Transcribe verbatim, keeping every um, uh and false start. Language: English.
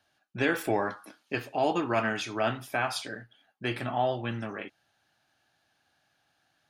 Therefore, if all the runners run faster, they can all win the race.